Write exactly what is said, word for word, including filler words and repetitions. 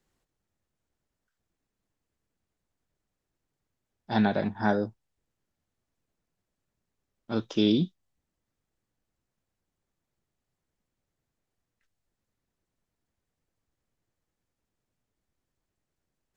Anaranjado. Ok.